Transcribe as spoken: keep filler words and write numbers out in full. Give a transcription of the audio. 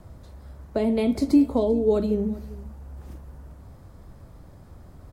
by an entity called Wardian.